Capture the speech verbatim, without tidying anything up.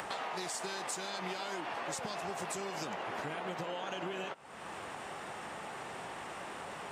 This third term, Yeo responsible for two of them. Graham delighted with it.